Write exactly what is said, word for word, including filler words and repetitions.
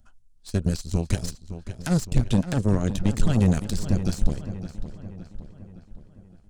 said Missus Oldcastle. Ask Captain Everard to be kind enough to step this way.